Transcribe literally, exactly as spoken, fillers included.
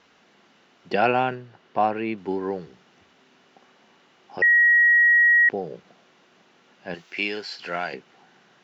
Jalan Pari Burong, and Peirce Drive.